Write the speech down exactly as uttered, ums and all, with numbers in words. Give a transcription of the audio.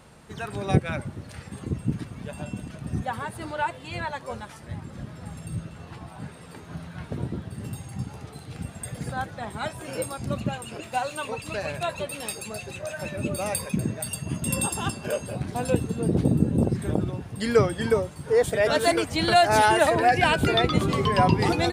इधर बोला कर। यहाँ से मुराद ये वाला कोना हर चीज मतलब डालना मतलब हेलो जिलो जिलो ये पता नहीं जिलो जिलो मुझे आती नहीं।